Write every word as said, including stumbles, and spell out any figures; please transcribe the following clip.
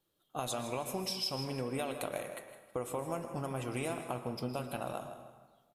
Els anglòfons són minoria al Quebec, però formen una majoria al conjunt del Canadà.